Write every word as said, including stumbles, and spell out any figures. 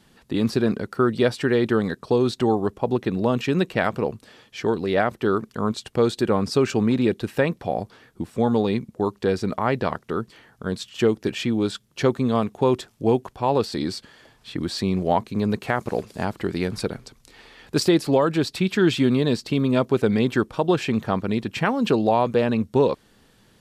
The incident occurred yesterday during a closed-door Republican lunch in the Capitol. Shortly after, Ernst posted on social media to thank Paul, who formerly worked as an eye doctor. Ernst joked that she was choking on, quote, woke policies. She was seen walking in the Capitol after the incident. The state's largest teachers union is teaming up with a major publishing company to challenge a law banning books